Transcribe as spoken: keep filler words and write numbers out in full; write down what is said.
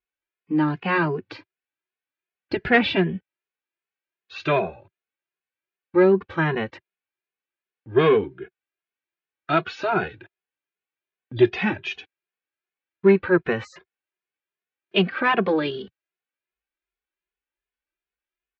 knock out. Depression. Stall. Rogue planet. Rogue. Upside. Detached. Repurpose. Incredibly.